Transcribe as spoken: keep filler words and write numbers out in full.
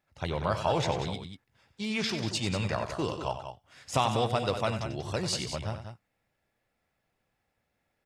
他有门好手艺，医术技能点特高，萨摩藩的藩主很喜欢他。